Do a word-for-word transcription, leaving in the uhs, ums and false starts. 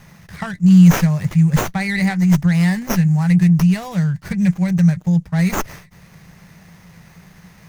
Cartney. So if you aspire to have these brands and want a good deal or couldn't afford them at full price,